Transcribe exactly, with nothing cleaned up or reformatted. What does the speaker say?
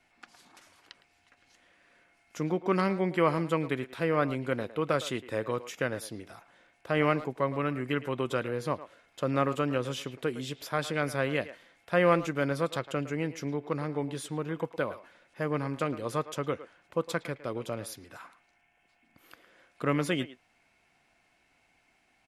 중국군 항공기와 함정들이 타이완 인근에 또다시 대거 출현했습니다. 타이완 국방부는 육 일 보도자료에서 전날 오전 여섯 시부터 이십사 시간 사이에 타이완 주변에서 작전 중인 중국군 항공기 이십칠 대와 해군 함정 여섯 척을 포착했다고 전했습니다. 그러면서 이